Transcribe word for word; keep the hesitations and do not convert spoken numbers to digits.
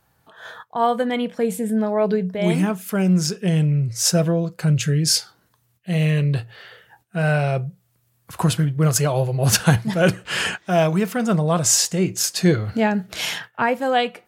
all the many places in the world we've been. We have friends in several countries, and uh, of course, we, we don't see all of them all the time, but uh, we have friends in a lot of states too. Yeah. I feel like